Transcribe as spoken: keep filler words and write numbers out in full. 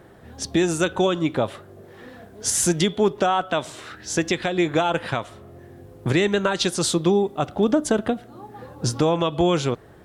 спецзаконников, с депутатов, с этих олигархов. Время начаться суду откуда, церковь? С Дома Божьего.